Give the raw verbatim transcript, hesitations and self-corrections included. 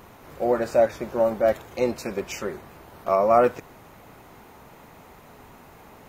or that's actually growing back into the tree. Uh, a lot of th